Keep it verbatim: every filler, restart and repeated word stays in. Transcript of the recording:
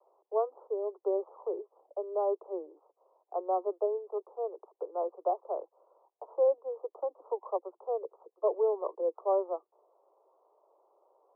One field bears wheat and no peas, another beans or turnips but no tobacco. A third gives a plentiful crop of turnips but will not bear clover.